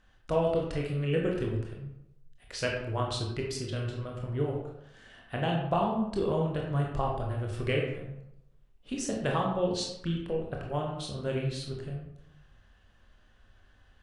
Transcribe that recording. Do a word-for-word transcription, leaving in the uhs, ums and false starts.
thought of taking liberty with him, except once a tipsy gentleman from York, and I am bound to own that my papa never forgave him. He set the humblest people at once on their ease with him.